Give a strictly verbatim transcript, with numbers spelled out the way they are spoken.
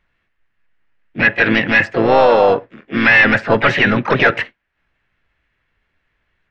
Me, termi- me estuvo me, me estuvo persiguiendo un coyote.